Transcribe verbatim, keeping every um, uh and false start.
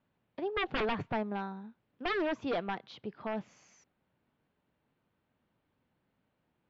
I think more for last time lah now you don't see that much because